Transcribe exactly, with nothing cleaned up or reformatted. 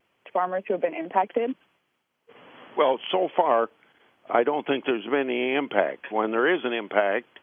farmers who have been impacted? Well, so far, I don't think there's been any impact. When there is an impact,